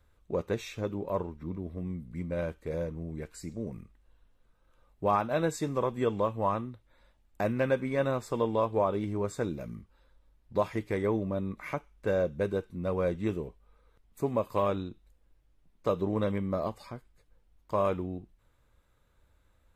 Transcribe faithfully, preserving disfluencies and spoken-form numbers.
وتشهد أرجلهم بما كانوا يكسبون. وعن أنس رضي الله عنه أن نبينا صلى الله عليه وسلم ضحك يوما حتى بدت نواجذه، ثم قال: تدرون مما أضحك؟ قالوا: